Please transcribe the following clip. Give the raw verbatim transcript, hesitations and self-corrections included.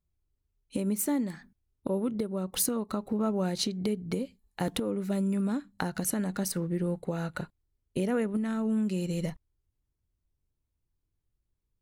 Emisana obudde bwa kusooka kuba bwa kiddedde ate oluvannyuma akasana kasuubirwa okwaka era we bunaawungeerera